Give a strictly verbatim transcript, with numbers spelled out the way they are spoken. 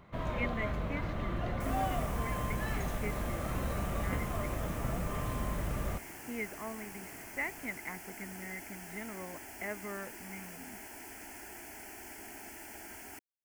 In the history, the two hundred forty-six years history of the United States, he is only the second African American general ever named.